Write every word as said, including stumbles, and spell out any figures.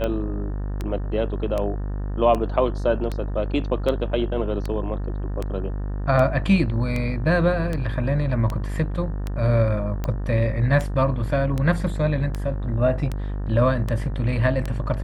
الماديات وكده، او لو بتحاول تساعد نفسك، فاكيد فكرت في حاجه تانية غير السوبر ماركت في الفتره دي. آه، أكيد. وده بقى اللي خلاني لما كنت سبته، آه كنت الناس برضو سألوا نفس السؤال اللي أنت سألته دلوقتي، اللي هو أنت سبته ليه؟ هل أنت فكرت